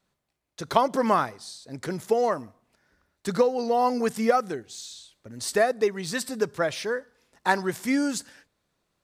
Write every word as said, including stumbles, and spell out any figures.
to compromise and conform, to go along with the others. But instead, they resisted the pressure and refused